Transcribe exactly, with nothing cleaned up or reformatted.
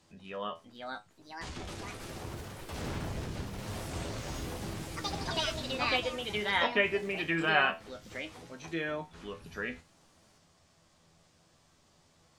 Deal up. Deal up. Deal up. Okay, didn't mean to do that. Okay, didn't mean to do that. Okay, didn't mean to do that. Blew up the tree. What'd you do? Blew up the tree.